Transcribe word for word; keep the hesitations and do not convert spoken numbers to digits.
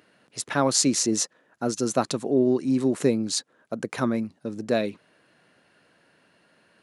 His power ceases, as does that of all evil things, at the coming of the day.